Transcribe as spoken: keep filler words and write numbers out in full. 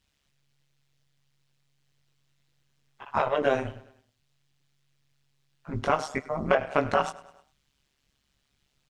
Ah, ma dai, fantastico. Beh, fantastico.